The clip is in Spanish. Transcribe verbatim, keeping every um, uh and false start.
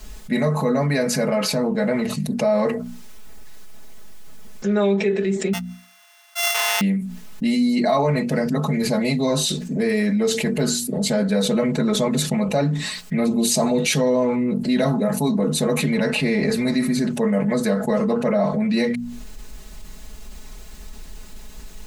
Vino a Colombia a encerrarse a jugar en el computador. No, qué triste. Y, y, ah, bueno, y por ejemplo con mis amigos, eh, los que pues, o sea, ya solamente los hombres como tal, nos gusta mucho mm, ir a jugar fútbol, solo que mira que es muy difícil ponernos de acuerdo para un día